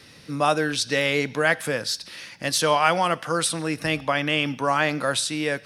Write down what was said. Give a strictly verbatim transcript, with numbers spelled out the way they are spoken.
Mother's Day breakfast. And so I want to personally thank by name Brian Garcia,